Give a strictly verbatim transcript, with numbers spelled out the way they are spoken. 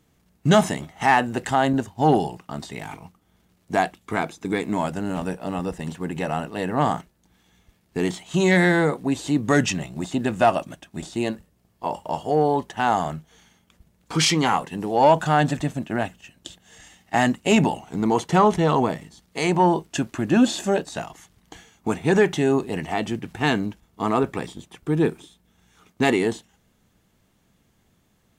Nothing had the kind of hold on Seattle that perhaps the Great Northern and other, and other things were to get on it later on. That is, here we see burgeoning, we see development, we see an, a, a whole town pushing out into all kinds of different directions, and able, in the most telltale ways, able to produce for itself what hitherto it had had to depend on other places to produce. That is,